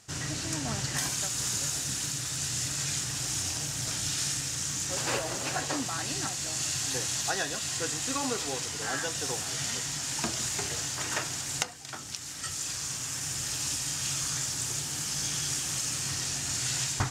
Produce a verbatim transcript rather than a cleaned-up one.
可是那么长的，어떻게 연기가 좀 많이 나죠? 네, 아니 아니요. 저 지금 뜨거운 물 부어서 그래. 완전 뜨거운 물.